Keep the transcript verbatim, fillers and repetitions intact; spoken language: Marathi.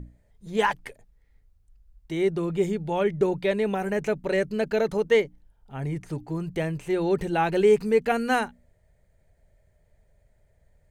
याक. ते दोघेही बॉल डोक्याने मारण्याचा प्रयत्न करत होते आणि चुकून त्यांचे ओठ लागले एकमेकांना.